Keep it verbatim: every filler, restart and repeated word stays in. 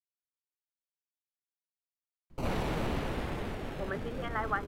我们今天来玩